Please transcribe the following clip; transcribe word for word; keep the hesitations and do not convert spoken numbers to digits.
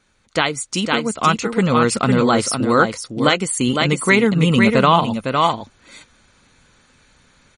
dives deeper dives with deeper entrepreneurs, with entrepreneurs on their life's on their work, life's work legacy, legacy, and the greater, and meaning, the greater of it meaning of it all.